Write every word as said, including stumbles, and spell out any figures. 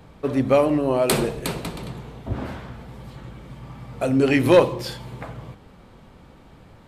דיברנו על, על מריבות.